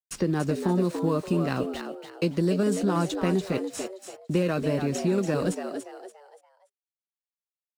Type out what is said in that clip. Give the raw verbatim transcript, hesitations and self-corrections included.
Another form of working out. It delivers large benefits. There are various yogas